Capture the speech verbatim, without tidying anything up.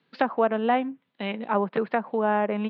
gusta jugar online? Eh, ¿A vos te gusta jugar en línea?